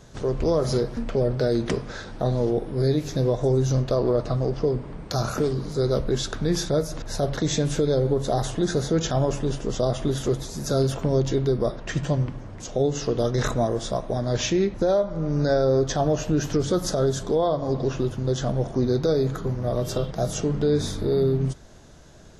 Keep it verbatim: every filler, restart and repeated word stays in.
ტროტუარზე თუ არ დაიდო, ანუ ვერ იქნება ჰორიზონტალურად, ანუ უფრო დახრილ ზედაპირს ქმნის, რაც საფრთხის შემცველია როგორც ასვლის, ასევე ჩამოსვლის დროს, ასვლის დროს ძალის ხმევა ჭირდება თვითონ წყოლს რომ დაგეხმაროს აყვანაში და ჩამოსვლის დროსაც სარისკოა, ანუ უკუსლით უნდა ჩამოხვიდე და იქ რომ რაღაცა დაცურდეს.